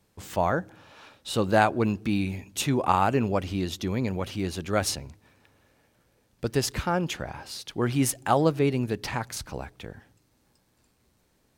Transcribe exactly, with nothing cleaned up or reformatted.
far, so that wouldn't be too odd in what he is doing and what he is addressing. But this contrast, where he's elevating the tax collector,